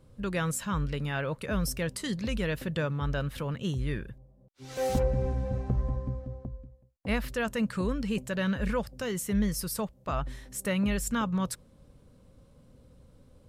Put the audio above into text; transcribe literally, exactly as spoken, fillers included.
Erdogans handlingar och önskar tydligare fördömanden från E U. Efter att en kund hittade en råtta i sin misosoppa stänger snabbmats